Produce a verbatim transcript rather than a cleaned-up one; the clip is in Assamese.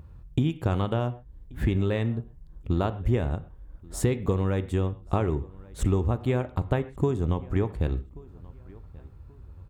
ই কানাডা, ফিনলেণ্ড, লাটভিয়া, চেক গণৰাজ্য আৰু স্লোভাকিয়াৰ আটাইতকৈ জনপ্ৰিয় খেল।